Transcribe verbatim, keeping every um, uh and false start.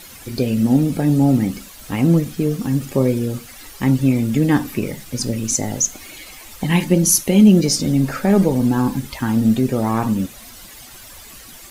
Today, moment by moment, I am with you, I'm for you, I'm here, and do not fear, is what he says. And I've been spending just an incredible amount of time in Deuteronomy.